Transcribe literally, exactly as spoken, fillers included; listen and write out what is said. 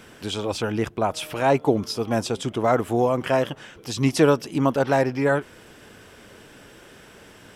Dus als er een lichtplaats vrijkomt, dat mensen uit Zoeterwoude voorrang krijgen. Het is niet zo dat iemand uit Leiden die daar